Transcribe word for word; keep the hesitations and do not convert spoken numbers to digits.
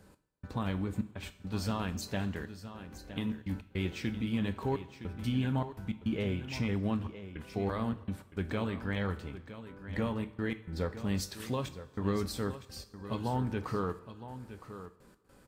Comply with National Design Standards. In the U K it should be in accordance with D M R B H A one forty for the gully gravity. Gully gratings are placed flush to the road surface, along the curb.